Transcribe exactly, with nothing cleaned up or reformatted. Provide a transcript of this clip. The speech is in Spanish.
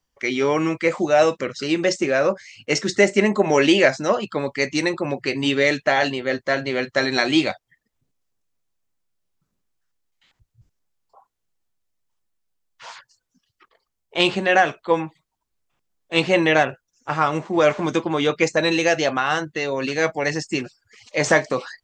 que yo nunca he jugado, pero sí he investigado, es que ustedes tienen como ligas, ¿no? Y como que tienen como que nivel tal, nivel tal, nivel tal en la liga. En general, como, en general, ajá, un jugador como tú, como yo, que están en liga diamante o liga por ese estilo. Exacto.